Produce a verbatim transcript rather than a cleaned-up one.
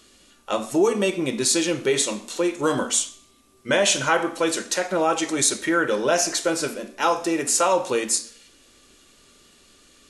Avoid making a decision based on plate rumors. Mesh and hybrid plates are technologically superior to less expensive and outdated solid plates,